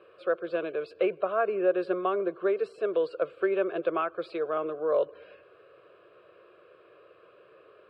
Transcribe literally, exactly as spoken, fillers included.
Representatives, a body that is among the greatest symbols of freedom and democracy around the world.